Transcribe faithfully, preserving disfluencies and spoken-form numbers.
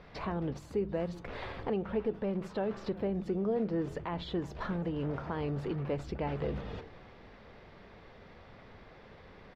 town of Siversk, and in cricket, Ben Stokes defends England as Ashes partying claims investigated.